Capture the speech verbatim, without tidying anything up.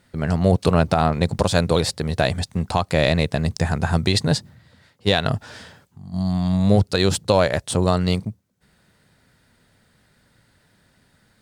on muuttunut, että tämä on niin kuin prosentuaalisesti, mitä ihmiset nyt hakee eniten, niin tehdään tähän business. Hienoa. Mutta just toi, että sulla on niin kuin